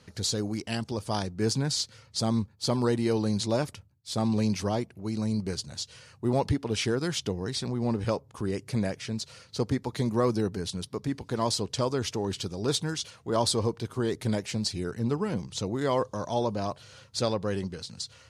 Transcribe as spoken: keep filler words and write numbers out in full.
To say we amplify business. Some some radio leans left, some leans right. We lean business. We want people to share their stories, and we want to help create connections so people can grow their business. But people can also tell their stories to the listeners. We also hope to create connections here in the room. So we are, are all about celebrating business.